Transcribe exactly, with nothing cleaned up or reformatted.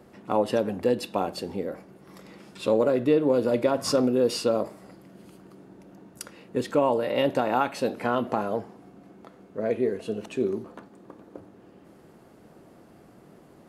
I was having dead spots in here. So what I did was I got some of this, uh, it's called an antioxidant compound. Right here, it's in a tube.